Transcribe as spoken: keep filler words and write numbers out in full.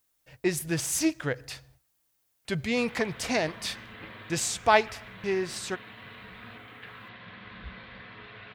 is the secret to being content despite his circumstances.